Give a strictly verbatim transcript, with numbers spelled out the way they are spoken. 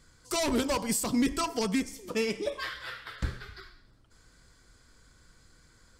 God will not be submitted for this play.